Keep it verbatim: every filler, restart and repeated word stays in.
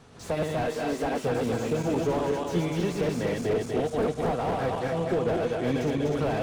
三峡市长昨天也宣布说，基于之前美国国会大佬还通过的援助乌克兰